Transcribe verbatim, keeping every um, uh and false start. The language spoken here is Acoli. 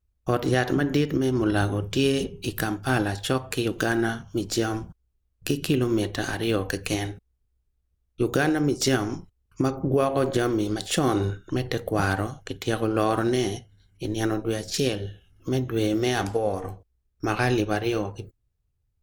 Ot yat madit me mulago tye i Kampala cok ki Uganda Museum ki kilomita aryo keken. Uganda Museum ma gwoko jami macon me tekwaro kityeko lorone i nino dwe acel me dwe me aboro maka alip aryo